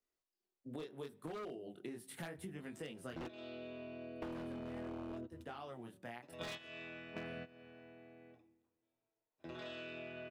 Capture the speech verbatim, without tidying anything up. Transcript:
with with gold is kind of two different things. Like, it doesn't matter what the dollar was backed by.